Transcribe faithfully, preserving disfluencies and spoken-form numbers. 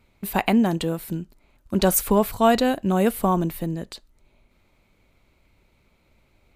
verändern dürfen und dass Vorfreude neue Formen findet.